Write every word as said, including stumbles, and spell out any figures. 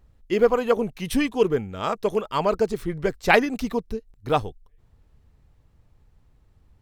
এ ব্যাপারে যখন কিছুই করবেন না তখন আমার কাছে ফিডব্যাক চাইলেন কী করতে? গ্রাহক